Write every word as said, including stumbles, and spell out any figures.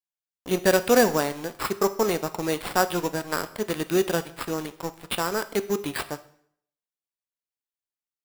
L'imperatore Wen si proponeva come il saggio governante delle due tradizioni confuciana e buddista.